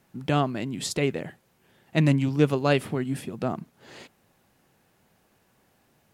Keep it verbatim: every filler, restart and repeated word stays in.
dumb and you stay there. And then you live a life where you feel dumb.